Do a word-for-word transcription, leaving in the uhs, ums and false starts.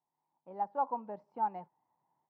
e la sua conversione